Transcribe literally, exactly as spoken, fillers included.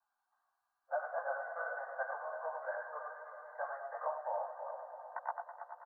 La scheda si presenta come un complesso stilisticamente composto.